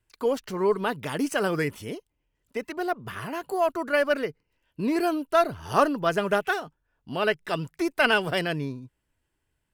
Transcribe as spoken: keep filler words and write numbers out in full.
Cost रोडमा गाडी चलाउँदै थिएँ त्यतिबेला भाडाको अटो ड्राइभरले निरन्तर हर्न बजाउँदा त मलाई कम्ती तनाउ भएन नि।